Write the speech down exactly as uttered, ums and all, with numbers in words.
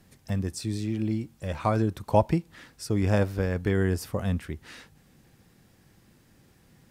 and it's usually uh, harder to copy, so you have uh, barriers for entry.